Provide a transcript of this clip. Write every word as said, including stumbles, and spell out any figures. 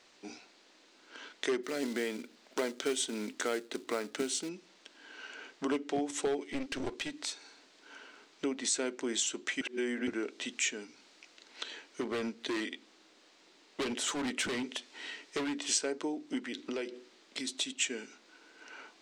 Kei blind man, blind person guide the blind person. Will they both fall into a pit? No disciple is superior to the teacher. When they, when fully trained, every disciple will be like his teacher.